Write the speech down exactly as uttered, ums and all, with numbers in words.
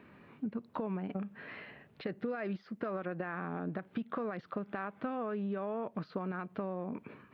come. Cioè, tu hai vissuto allora da, da piccola, hai ascoltato, io ho suonato